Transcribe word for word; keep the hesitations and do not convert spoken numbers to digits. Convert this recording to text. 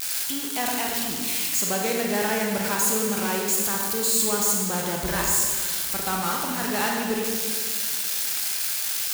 I R R I sebagai negara yang berhasil meraih status swasembada beras. Pertama, penghargaan diberi